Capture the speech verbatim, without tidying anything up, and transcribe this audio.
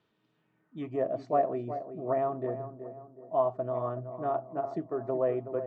you get a slightly rounded off and on, not not super delayed, but